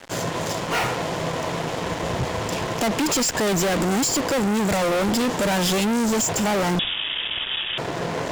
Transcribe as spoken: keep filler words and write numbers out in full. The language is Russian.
Топическая диагностика в неврологии поражения ствола.